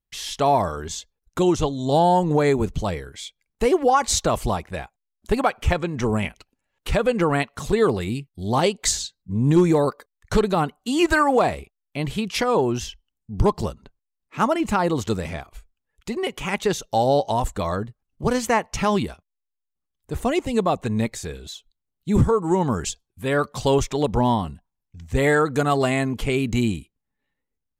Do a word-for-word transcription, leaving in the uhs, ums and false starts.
stars goes a long way with players. They watch stuff like that. Think about Kevin Durant. Kevin Durant clearly likes New York, could have gone either way, and he chose Brooklyn. How many titles do they have? Didn't it catch us all off guard? What does that tell you? The funny thing about the Knicks is, you heard rumors, they're close to LeBron. They're going to land K D.